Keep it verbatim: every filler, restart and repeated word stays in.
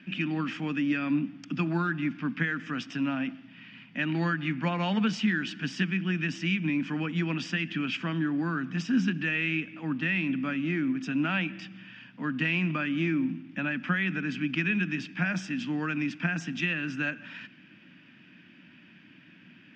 Thank you, Lord, for the um, the word you've prepared for us tonight. And Lord, you've brought all of us here specifically this evening for what you want to say to us from your word. This is a day ordained by you. It's a night ordained by you. And I pray that as we get into this passage, Lord, and these passages, that